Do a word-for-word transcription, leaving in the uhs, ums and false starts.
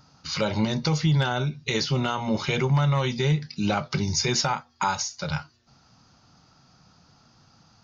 Fragmento final es una mujer humanoide, la princesa Astra.